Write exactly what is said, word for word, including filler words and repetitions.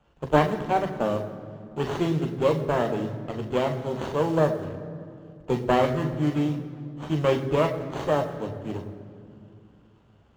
Upon the catafalque was seen the dead body of a damsel so lovely that by her beauty she made death itself look beautiful.